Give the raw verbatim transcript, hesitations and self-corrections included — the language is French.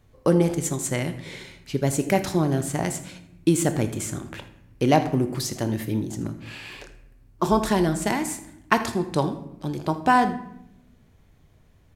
honnête et sincère. J'ai passé quatre ans à l'I N S A S et ça n'a pas été simple. Et là, pour le coup, c'est un euphémisme. Rentrer à l'I N S A S, à trente ans, en n'étant pas